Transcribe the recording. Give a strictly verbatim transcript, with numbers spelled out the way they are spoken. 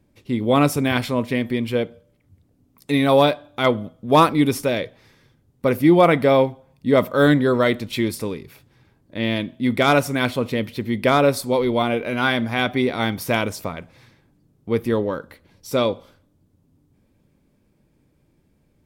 He won us a national championship. And you know what? I want you to stay. But if you want to go, you have earned your right to choose to leave. And you got us a national championship. You got us what we wanted. And I am happy. I am satisfied with your work. So